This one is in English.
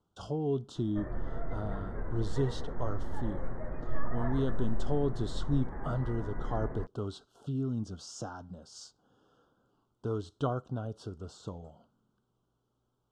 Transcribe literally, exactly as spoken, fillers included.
told to uh, resist our fear, when we have been told to sweep under the carpet those feelings of sadness, those dark nights of the soul.